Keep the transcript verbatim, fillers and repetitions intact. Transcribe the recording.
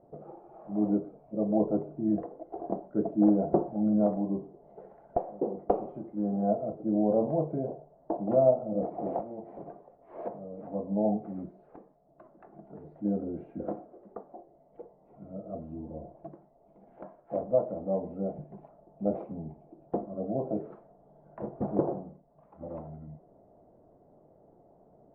будет работать и какие у меня будут впечатления от его работы, я расскажу в одном из следующих обзоров. Тогда, когда уже начну работать с этим гравием.